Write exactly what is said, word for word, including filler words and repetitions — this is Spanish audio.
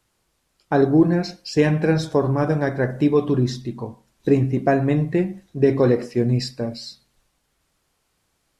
Algunas se han transformado en atractivo turístico, principalmente de coleccionistas.